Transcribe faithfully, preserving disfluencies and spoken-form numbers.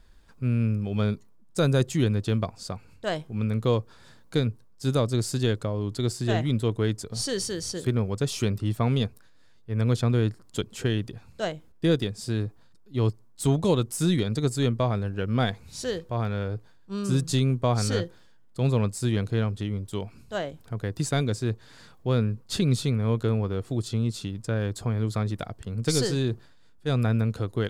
嗯，我们站在巨人的肩膀上，对，我们能够更知道这个世界的高度，这个世界的运作规则，是是是，所以呢，我在选题方面也能够相对准确一点。对，第二点是有足够的资源，这个资源包含了人脉，是包含了资金、嗯，包含了种种的资源可以让我们去运作。对 ，OK。第三个是我很庆幸能够跟我的父亲一起在创业路上一起打拼，这个是非常难能可贵